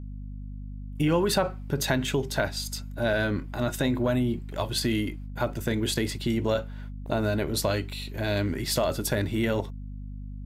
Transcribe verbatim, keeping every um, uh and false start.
he always had potential, Test. Um, and I think when he obviously had the thing with Stacy Keibler, and then it was like um, he started to turn heel,